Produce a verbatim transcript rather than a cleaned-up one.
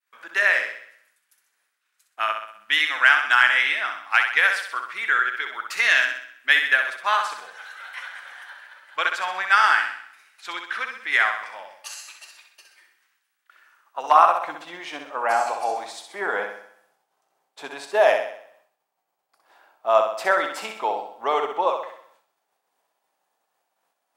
of the day. Uh, being around nine a.m. I guess for Peter, if it were ten, maybe that was possible. But it's only nine, so it couldn't be alcohol. A lot of confusion around the Holy Spirit to this day. Uh, Terry Teakle wrote a book